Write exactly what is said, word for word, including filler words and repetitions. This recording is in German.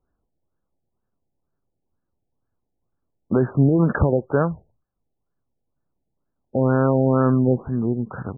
Welchen Nebencharakter? Ähm, welchen Nebencharakter?